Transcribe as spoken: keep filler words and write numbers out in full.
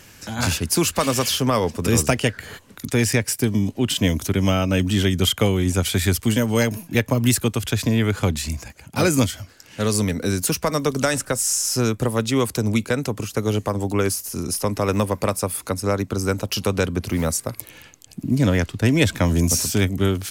dzisiaj? Cóż pana zatrzymało po drodze? To jest tak jak, to jest jak z tym uczniem, który ma najbliżej do szkoły i zawsze się spóźnia, bo jak, jak ma blisko, to wcześniej nie wychodzi. Tak. Ale zdążyłem. Rozumiem. Cóż pana do Gdańska sprowadziło w ten weekend? Oprócz tego, że pan w ogóle jest stąd, ale nowa praca w Kancelarii Prezydenta, czy to derby Trójmiasta? Nie no, ja tutaj mieszkam, więc no to... jakby